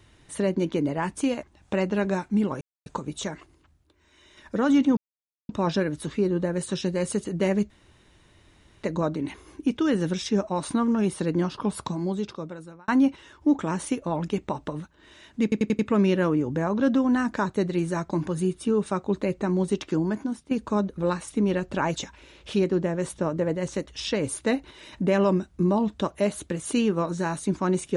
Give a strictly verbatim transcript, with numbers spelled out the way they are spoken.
srednje generacije Predraga Milojkovića. Rođen je u Požarevcu hiljadu devetsto šezdeset devete. godine i tu je završio osnovno i srednjoškolsko muzičko obrazovanje u klasi Olge Popov. Diplomirao je u Beogradu na katedri za kompoziciju Fakulteta muzičke umetnosti kod Vlastimira Trajića hiljadu devetsto devedeset šeste delom Molto espressivo za simfonijski